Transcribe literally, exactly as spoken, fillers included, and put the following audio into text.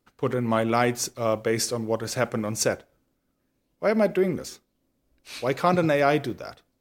put in my lights uh, based on what has happened on set. Why am I doing this? Why can't an A I do that?